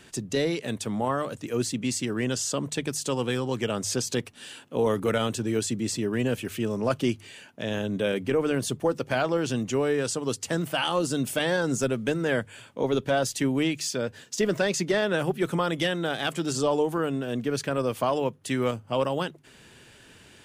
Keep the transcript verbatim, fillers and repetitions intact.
today and tomorrow at the O C B C Arena. Some tickets still available. Get on Cystic or go down to the O C B C Arena if you're feeling lucky, and uh, get over there and support the Paddlers. Enjoy uh, some of those ten thousand fans that have been there over the past two weeks. Uh, Stephen, thanks again. I hope you'll come on again uh, after this is all over and, and give us kind of the follow-up to uh, how it all went.